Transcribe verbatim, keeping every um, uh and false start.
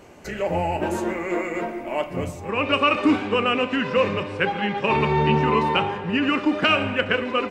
Pronto a far tutto la notte e il giorno, sempre intorno, in giuro sta, miglior cuccaglia per rubar